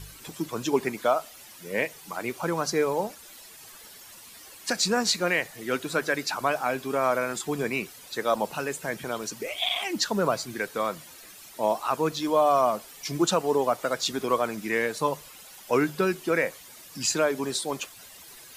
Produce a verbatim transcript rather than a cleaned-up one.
툭툭 던지고 올 테니까 네, 많이 활용하세요. 자, 지난 시간에 열두 살짜리 자말 알두라라는 소년이 제가 뭐 팔레스타인 편하면서 맨 처음에 말씀드렸던 어, 아버지와 중고차 보러 갔다가 집에 돌아가는 길에서 얼떨결에 이스라엘군이 쏜